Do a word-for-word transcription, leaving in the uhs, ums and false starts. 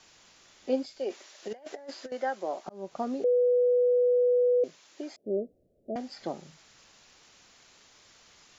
Instead, let us redouble our commitment to be peaceful and strong.